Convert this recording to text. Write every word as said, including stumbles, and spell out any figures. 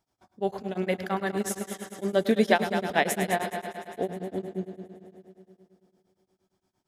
Wochen lang nicht gegangen ist und natürlich auch von den Preisen her oben, unten